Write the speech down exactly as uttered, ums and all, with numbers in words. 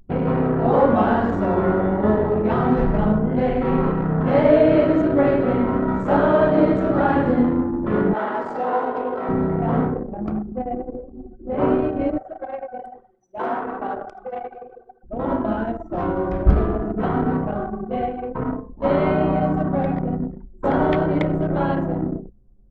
Oh, my soul, yonder come the day. Day is a-breaking, sun is a-rising. My soul, yonder come the day. Day is a-breaking, yonder come the day. Oh, my soul, yonder come the day. Day is a-breaking, sun is a-rising.